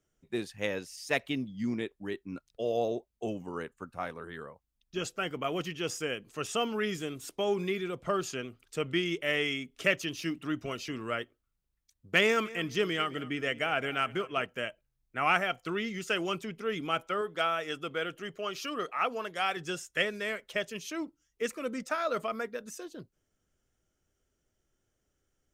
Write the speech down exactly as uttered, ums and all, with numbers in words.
this has second unit written all over it for Tyler Herro. Just think about what you just said. For some reason, Spo needed a person to be a catch and shoot three-point shooter, right? Bam and Jimmy aren't going to be that guy. They're not built like that. Now, I have three. You say one, two, three. My third guy is the better three-point shooter. I want a guy to just stand there, catch and shoot. It's going to be Tyler if I make that decision.